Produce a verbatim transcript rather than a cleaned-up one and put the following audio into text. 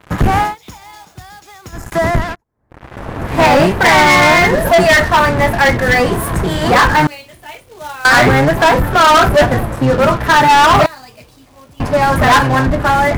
Hey friends! We are calling this our Grace tee. Yeah, I'm wearing the size large. I'm wearing the size small with this cute little cutout. Yeah, like a keyhole detail. Is that what you wanted to call it?